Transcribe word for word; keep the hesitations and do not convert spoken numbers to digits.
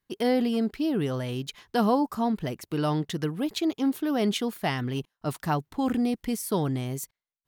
the early imperial age, the whole complex belonged to the rich and influential family of Calpurni Pisones,